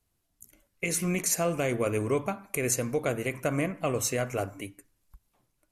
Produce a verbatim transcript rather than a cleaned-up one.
És l'únic salt d'aigua d'Europa que desemboca directament a l'oceà Atlàntic.